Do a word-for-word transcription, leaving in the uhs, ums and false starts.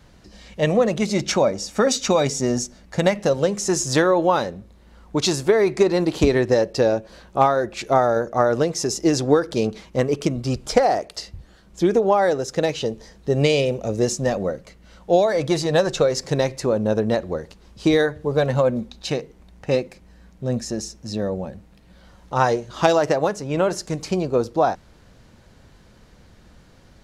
And when it gives you a choice, first choice is connect to Linksys zero one, which is a very good indicator that uh, our, our, our Linksys is working, and it can detect through the wireless connection the name of this network. Or it gives you another choice, connect to another network. Here we're going to go ahead and pick Linksys zero one. I highlight that once and you notice the continue goes black.